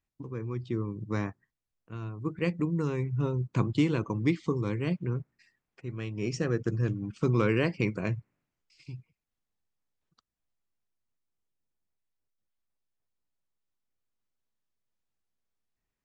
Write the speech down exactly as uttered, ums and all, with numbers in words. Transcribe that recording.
bảo vệ môi trường và ờ, vứt rác đúng nơi hơn, thậm chí là còn biết phân loại rác nữa. Thì mày nghĩ sao về tình hình phân loại rác hiện tại?